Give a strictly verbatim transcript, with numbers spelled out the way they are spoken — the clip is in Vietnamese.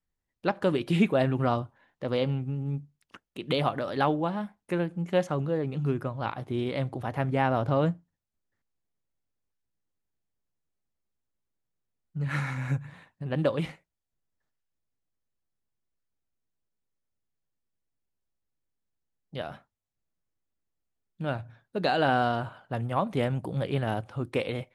lắp cái vị trí của em luôn rồi. Tại vì em để họ đợi lâu quá, cái cái xong cái những người còn lại thì em cũng phải tham gia vào thôi. Đánh đổi. Dạ. Nhưng mà tất cả là làm nhóm thì em cũng nghĩ là thôi kệ đi,